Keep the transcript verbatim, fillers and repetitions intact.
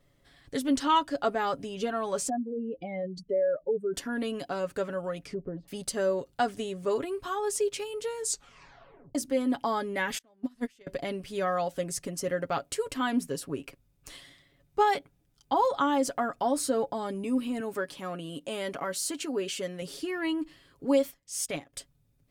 There's been talk about the General Assembly and their overturning of Governor Roy Cooper's veto of the voting policy changes. Has been on National Mothership N P R All Things Considered about two times this week. But all eyes are also on New Hanover County and our situation, the hearing with Stamped.